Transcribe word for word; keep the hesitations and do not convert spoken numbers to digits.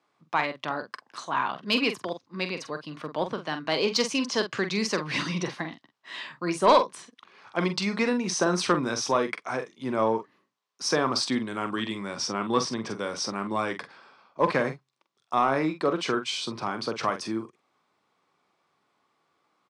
by a dark cloud. Maybe it's both, maybe it's working for both of them, but it just seems to produce a really different result. I mean, do you get any sense from this? Like, I, you know, say I'm a student and I'm reading this and I'm listening to this and I'm like, okay, I go to church sometimes, I try to.